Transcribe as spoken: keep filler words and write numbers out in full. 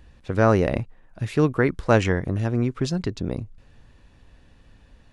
Chevalier, I feel great pleasure in having you presented to me.